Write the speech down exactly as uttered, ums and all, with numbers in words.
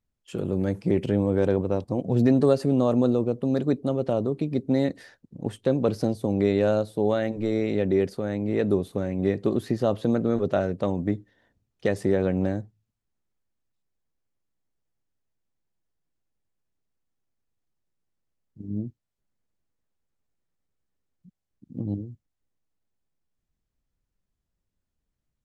चलो मैं केटरिंग वगैरह का बताता हूँ। उस दिन तो वैसे भी नॉर्मल होगा, तो मेरे को इतना बता दो कि कितने उस टाइम पर्सन्स होंगे, या सौ आएंगे या डेढ़ सौ आएंगे या दो सौ आएंगे, तो उस हिसाब से मैं तुम्हें बता देता हूँ अभी कैसे क्या करना है। हम्म। हम्म।